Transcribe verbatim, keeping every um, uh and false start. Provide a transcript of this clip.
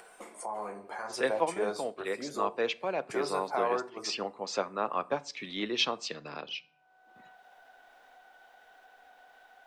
Ces formules complexes n'empêchent pas la présence de restrictions concernant en particulier l'échantillonnage.